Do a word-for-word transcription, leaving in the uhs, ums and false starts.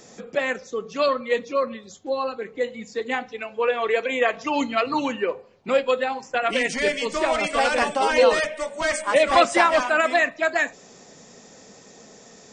perso giorni e giorni di scuola perché gli insegnanti non volevano riaprire a giugno, a luglio. Noi potevamo stare aperti e possiamo stare aperti, e possiamo stare aperti adesso.